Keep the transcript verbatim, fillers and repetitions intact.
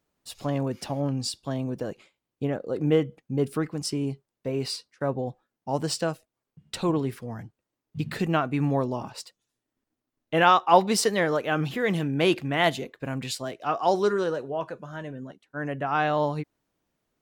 Just playing with tones, playing with like, you know, like mid mid frequency, bass, treble, all this stuff, totally foreign. He could not be more lost. And I'll I'll be sitting there like I'm hearing him make magic, but I'm just like I'll, I'll literally like walk up behind him and like turn a dial. He